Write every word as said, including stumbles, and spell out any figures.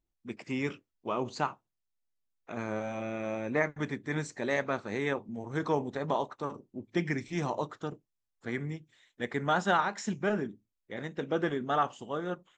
بكتير واوسع. آه لعبة التنس كلعبة فهي مرهقة ومتعبة أكتر وبتجري فيها أكتر، فاهمني؟ لكن مثلا عكس البادل، يعني أنت البادل الملعب صغير